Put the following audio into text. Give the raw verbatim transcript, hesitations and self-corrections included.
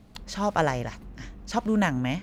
ชอบอะไรล่ะชอบดูหนังไหม